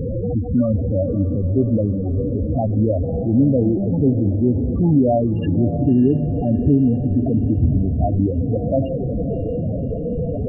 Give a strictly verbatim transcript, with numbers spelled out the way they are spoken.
It's not uh, it's a deadline of the third year. Remember, we said we go two years grace period and payment to be completed in the third year. The first